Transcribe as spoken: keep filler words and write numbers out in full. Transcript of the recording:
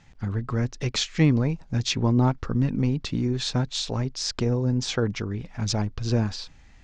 I regret extremely that you will not permit me to use such slight skill in surgery as I possess.